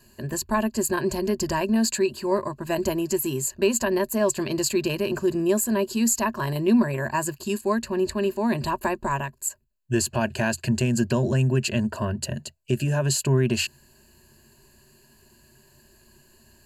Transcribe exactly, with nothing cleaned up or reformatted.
This product is not intended to diagnose, treat, cure, or prevent any disease. Based on net sales from industry data, including Nielsen I Q, Stackline, and Numerator as of Q four twenty twenty-four and top five products. This podcast contains adult language and content. If you have a story to share,